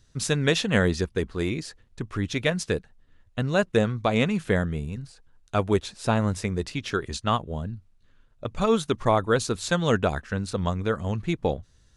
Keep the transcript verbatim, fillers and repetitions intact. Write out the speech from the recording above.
Send missionaries, if they please, to preach against it, and let them, by any fair means, of which silencing the teacher is not one, oppose the progress of similar doctrines among their own people.